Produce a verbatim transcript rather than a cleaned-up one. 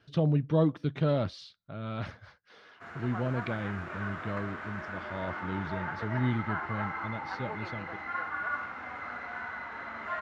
Tom, we broke the curse. Uh, we won a game and we go into the half losing. It's a really good point, and that's certainly something.